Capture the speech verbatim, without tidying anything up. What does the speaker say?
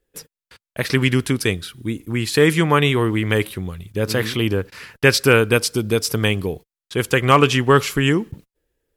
Actually, we do two things. We we save you money or we make you money. That's mm-hmm. actually the that's the that's the that's the main goal. So if technology works for you,